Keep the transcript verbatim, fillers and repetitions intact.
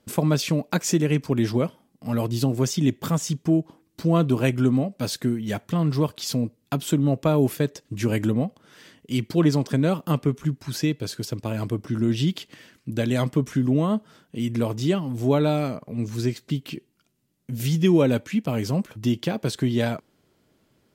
formation accélérée pour les joueurs, en leur disant voici les principaux points de règlement, parce qu'il y a plein de joueurs qui sont absolument pas au fait du règlement. Et pour les entraîneurs, un peu plus poussés, parce que ça me paraît un peu plus logique, d'aller un peu plus loin et de leur dire, voilà, on vous explique vidéo à l'appui, par exemple, des cas, parce qu'il y a